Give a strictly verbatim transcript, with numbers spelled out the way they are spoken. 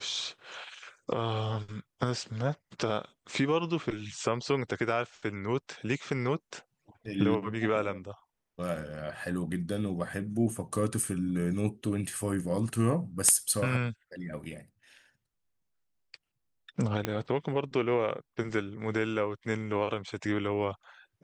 آم، انا سمعت في برضه في السامسونج، انت كده عارف، في النوت ليك في النوت اللي هو بيجي بقلم ده. آه، حلو جدا وبحبه. فكرت في النوت خمسة وعشرين الترا بس بصراحه امم غالي قوي يعني. غالي. ممكن برضه اللي هو تنزل موديل او اتنين لورا، مش هتجيب اللي هو